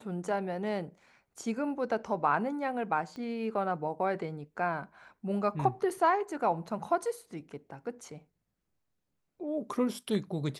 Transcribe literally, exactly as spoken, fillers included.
존자면은 지금보다 더 많은 양을 마시거나 먹어야 되니까 뭔가 음. 컵들 사이즈가 엄청 커질 수도 있겠다. 그치? 오, 그럴 수도 있고, 그치?